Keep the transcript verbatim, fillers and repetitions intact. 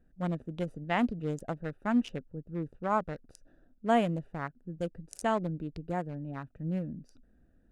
One of the disadvantages of her friendship with Ruth Roberts lay in the fact that they could seldom be together in the afternoons.